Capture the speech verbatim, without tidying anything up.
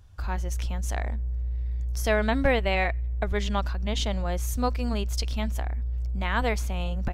causes cancer. So remember, their original cognition was smoking leads to cancer. Now they're saying by